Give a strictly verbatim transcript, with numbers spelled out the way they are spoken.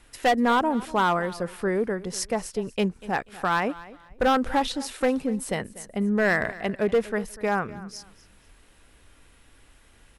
fed not on flowers or fruit or disgusting insect fry, but on precious frankincense and myrrh and odoriferous gums.